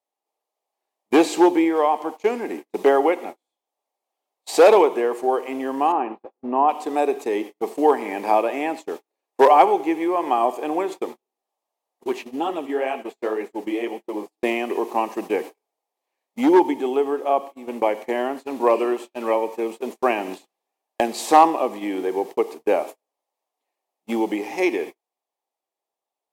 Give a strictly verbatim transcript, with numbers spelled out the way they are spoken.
This will be your opportunity to bear witness. Settle it, therefore, in your mind, not to meditate beforehand how to answer. For I will give you a mouth and wisdom, which none of your adversaries will be able to withstand or contradict. You will be delivered up even by parents and brothers and relatives and friends, and some of you they will put to death. You will be hated